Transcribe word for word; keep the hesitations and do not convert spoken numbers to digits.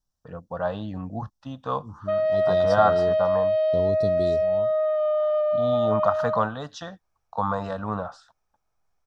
pero por ahí un gustito Ujú. Ahí a tenés los quedarse gustos. también. Los gustos en vida. ¿Sí? Y un café con leche con medialunas.